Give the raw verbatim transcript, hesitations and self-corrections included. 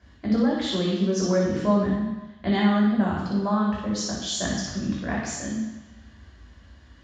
Intellectually he was a worthy foeman, and Alan had often longed for such sense coming to Rexton.